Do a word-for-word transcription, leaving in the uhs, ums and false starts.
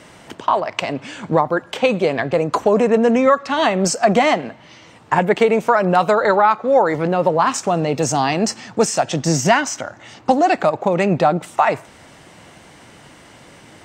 Pollack and Robert Kagan are getting quoted in the New York Times again, advocating for another Iraq war, even though the last one they designed was such a disaster. Politico quoting Doug Feith.